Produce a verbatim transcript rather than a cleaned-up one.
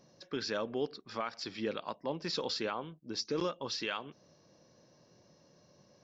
Per zeilboot vaart ze via de Atlantische Oceaan, de Stille Oceaan